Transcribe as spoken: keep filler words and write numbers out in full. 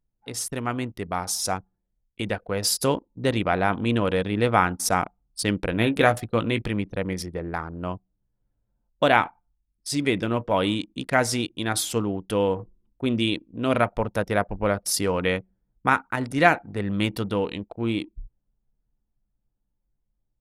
estremamente bassa e da questo deriva la minore rilevanza, sempre nel grafico, nei primi tre mesi dell'anno. Ora si vedono poi i casi in assoluto, quindi non rapportati alla popolazione, ma al di là del metodo in cui